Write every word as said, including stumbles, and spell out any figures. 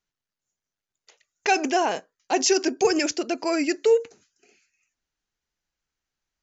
когда а че ты понял что такое youtube